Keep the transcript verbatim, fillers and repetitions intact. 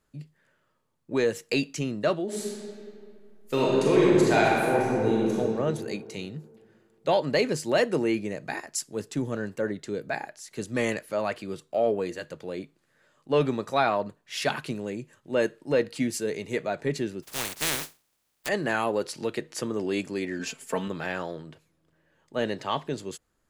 with eighteen doubles. Philip Metoyer was tied for fourth in the league with home runs with eighteen. Dalton Davis led the league in at-bats with two hundred thirty-two at-bats because, man, it felt like he was always at the plate. Logan McLeod, shockingly, led, led C U S A in hit by pitches with twenty-two. And now let's look at some of the league leaders from the mound. Landon Tompkins was